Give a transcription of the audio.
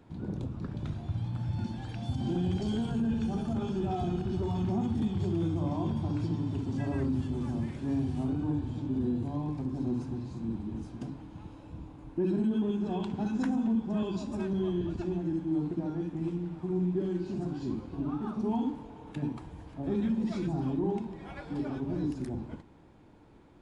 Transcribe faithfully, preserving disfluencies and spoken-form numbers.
네, 감사합니다. 그동안도 함께 해주셔서 당신분께서 사랑해 주시면서 네, 아름다운 분들에서 감사 말씀해주시겠습니다. 네, 그러면 먼저 단체상부터 시상을 진행하겠고요. 그 다음에 개인 분별 시상식, 그리고 끝으로 네, 엘리트 시상으로 진행하도록 하겠습니다.